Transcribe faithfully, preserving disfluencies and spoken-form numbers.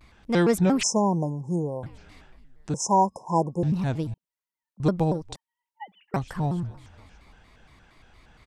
There was no salmon here. The shock had been heavy. The bolt struck home.